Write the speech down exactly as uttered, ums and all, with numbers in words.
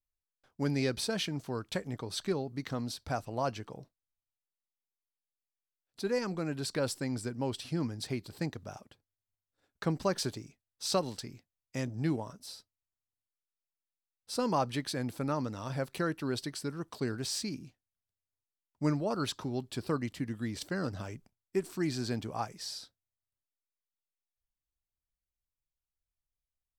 when the obsession for technical skill becomes pathological. Today I'm going to discuss things that most humans hate to think about: complexity, subtlety, and nuance. Some objects and phenomena have characteristics that are clear to see. When water's cooled to thirty-two degrees Fahrenheit, it freezes into ice.